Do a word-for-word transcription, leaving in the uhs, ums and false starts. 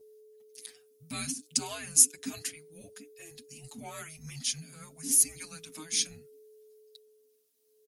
Both Dyer's A Country Walk and The Inquiry mention her with singular devotion.